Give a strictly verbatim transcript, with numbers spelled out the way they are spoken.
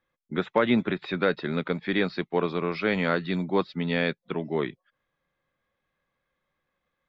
Господин Председатель, на Конференции по разоружению один год сменяет другой.